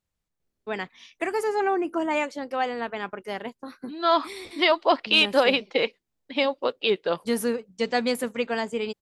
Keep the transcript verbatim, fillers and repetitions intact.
Buena. Creo que esos son los únicos live action que valen la pena, porque de resto, No, ni un no poquito, sé. ¿viste? Ni un poquito. Yo, su- yo también sufrí con la sirenita.